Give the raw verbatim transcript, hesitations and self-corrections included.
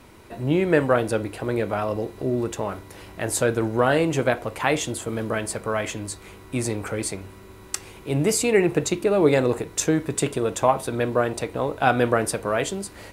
New membranes are becoming available all the time, and so the range of applications for membrane separations is increasing. In this unit in particular, we're going to look at two particular types of membrane, technolo- uh, membrane separations.